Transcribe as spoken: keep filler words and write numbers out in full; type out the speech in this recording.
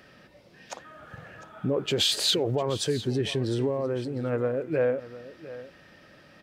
not just sort of one or two positions as well. There's, you know, they're, they're